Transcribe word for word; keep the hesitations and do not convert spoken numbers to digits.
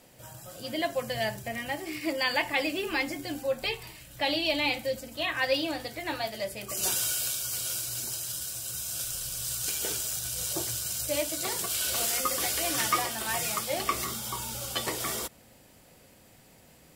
இதுல போட்டு நல்லா கழுவி மஞ்சத்தூள் போட்டு கழுவி எல்லாம் எடுத்து வச்சிருக்கேன். அதையும் வந்துட்டு நம்ம இதுல சேர்த்துக்கலாம். சேர்த்துட்டு ஒரு ரெண்டு தட்டு நல்லா அந்த மாதிரி வந்து